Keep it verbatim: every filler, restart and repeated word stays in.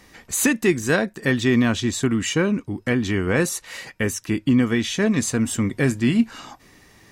C'est exact, L G Energy Solutions ou L G E S, S K Innovation et Samsung S D I